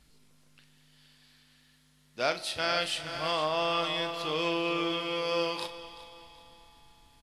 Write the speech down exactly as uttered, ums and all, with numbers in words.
در چشمهای تو